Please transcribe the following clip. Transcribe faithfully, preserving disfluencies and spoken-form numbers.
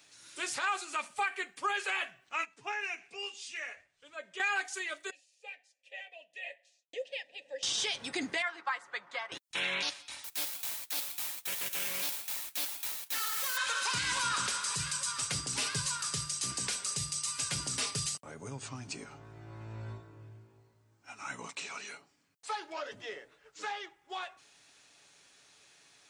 This house is a fucking prison! On planet bullshit! In the galaxy of this sex camel dicks! You can't pay for shit! You can barely buy spaghetti! I will find you. And I will kill you. Say what again? Say what?